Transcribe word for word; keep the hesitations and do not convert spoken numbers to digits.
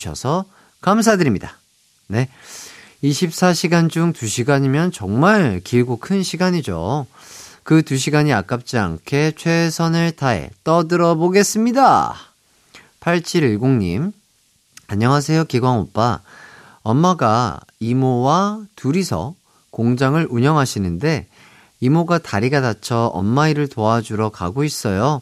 주셔서 감사드립니다. 네. 이십사 시간 중 두 시간이면 정말 길고 큰 시간이죠. 그 두 시간이 아깝지 않게 최선을 다해 떠들어 보겠습니다. 팔칠일공님, 안녕하세요, 기광 오빠. 엄마가 이모와 둘이서 공장을 운영하시는데 이모가 다리가 다쳐 엄마 일을 도와주러 가고 있어요.